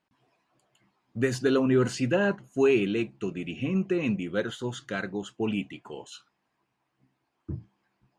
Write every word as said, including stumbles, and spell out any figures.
Desde la universidad fue electo dirigente en diversos cargos políticos.